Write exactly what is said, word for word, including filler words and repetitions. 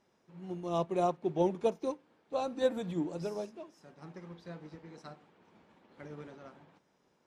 अपने आप को बाउंड करते हो तो I am there with you, otherwise no. सैद्धांतिक रूप से आप बीजेपी के साथ खड़े हुए नजर आ रहे हैं।